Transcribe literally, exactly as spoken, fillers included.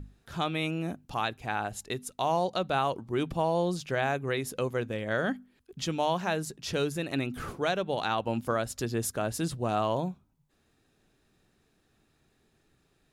coming podcast. It's all about RuPaul's Drag Race over there. Jamal has chosen an incredible album for us to discuss as well.